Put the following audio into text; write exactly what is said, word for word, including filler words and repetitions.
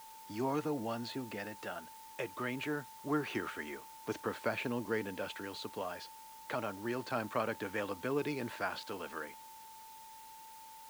You're the ones who get it done. At Grainger, we're here for you with professional-grade industrial supplies. Count on real-time product availability and fast delivery.